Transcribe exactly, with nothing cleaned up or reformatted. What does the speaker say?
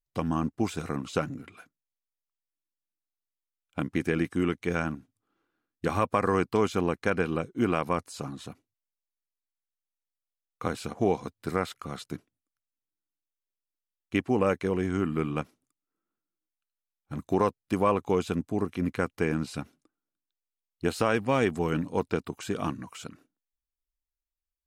ottamaan puseron sängylle. Hän piteli kylkeään ja haparoi toisella kädellä ylävatsansa. Kaisa huohotti raskaasti. Kipulääke oli hyllyllä. Hän kurotti valkoisen purkin käteensä ja sai vaivoin otetuksi annoksen.